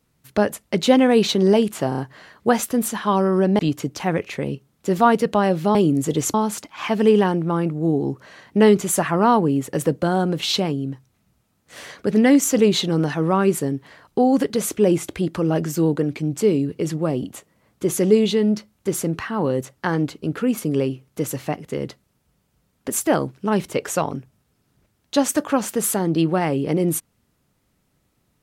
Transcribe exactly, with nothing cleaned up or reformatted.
But a generation later, Western Sahara remained disputed territory, divided by a vast, a vast, heavily landmined wall, known to Sahrawis as the Berm of Shame. With no solution on the horizon, all that displaced people like Zorgan can do is wait, disillusioned, disempowered, and, increasingly, disaffected. But still, life ticks on. Just across the sandy way and in